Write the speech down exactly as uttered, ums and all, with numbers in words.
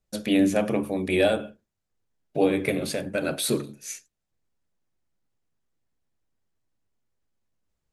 piensa a profundidad, puede que no sean tan absurdas.